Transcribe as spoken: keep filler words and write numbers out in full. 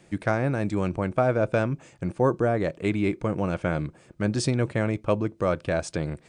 Ukiah ninety-one point five F M, and Fort Bragg at eighty-eight point one F M. Mendocino County Public Broadcasting.